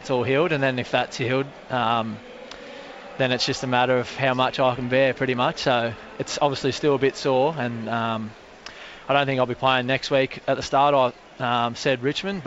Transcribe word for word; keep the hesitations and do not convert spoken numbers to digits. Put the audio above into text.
it's all healed, and then if that's healed, um, then it's just a matter of how much I can bear, pretty much. So it's obviously still a bit sore, and um, I don't think I'll be playing next week at the start. I um, said Richmond.